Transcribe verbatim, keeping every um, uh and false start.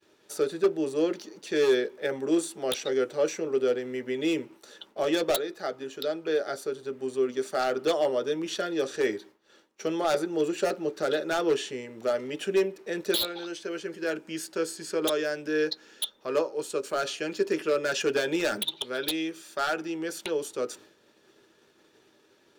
اساتید بزرگ که امروز ما شاگردهاشون رو داریم میبینیم، آیا برای تبدیل شدن به اساتید بزرگ فردا آماده میشن یا خیر؟ چون ما از این موضوع شاید مطلع نباشیم و میتونیم انتظار نداشته باشیم که در بیست تا سی سال آینده حالا استاد فرشیان که تکرار نشدنی هن، ولی فردی مثل استاد